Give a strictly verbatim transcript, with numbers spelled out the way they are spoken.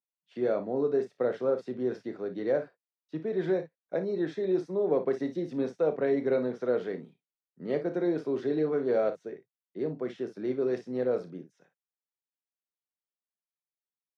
чья молодость прошла в сибирских лагерях, теперь же они решили снова посетить места проигранных сражений. Некоторые служили в авиации, им посчастливилось не разбиться.